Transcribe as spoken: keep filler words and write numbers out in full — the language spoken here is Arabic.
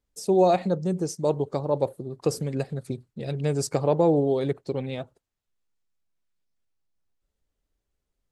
بس هو احنا بندرس برضه كهرباء في القسم اللي احنا فيه، يعني بندرس كهرباء والكترونيات.